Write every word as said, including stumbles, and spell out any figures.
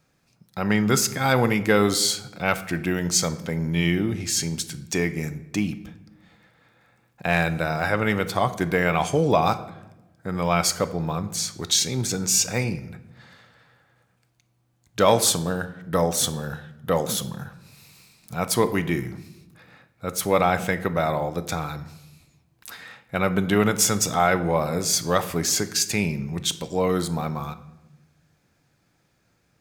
I mean, this guy, when he goes after doing something new, he seems to dig in deep. And uh, I haven't even talked to Dan a whole lot in the last couple months, which seems insane. Dulcimer, dulcimer, dulcimer. That's what we do. That's what I think about all the time. And I've been doing it since I was roughly sixteen, which blows my mind.